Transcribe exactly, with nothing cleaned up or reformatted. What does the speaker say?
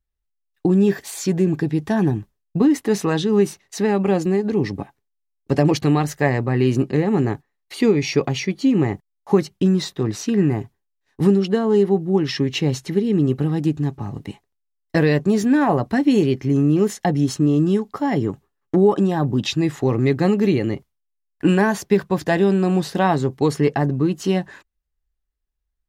У них с седым капитаном быстро сложилась своеобразная дружба, потому что морская болезнь Эммона, все еще ощутимая, хоть и не столь сильная, вынуждала его большую часть времени проводить на палубе. Ред не знала, поверит ли Нилс объяснению Каю о необычной форме гангрены, наспех повторенному сразу после отбытия